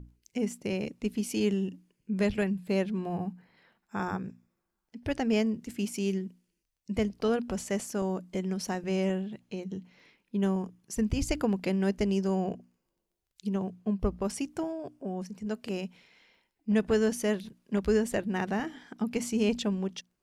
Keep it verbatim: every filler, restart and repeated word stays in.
este, difícil verlo enfermo, um, pero también difícil del todo el proceso, el no saber, el, you know, sentirse como que no he tenido, you know, un propósito, o sintiendo que no puedo hacer, no puedo hacer nada, aunque sí he hecho mucho.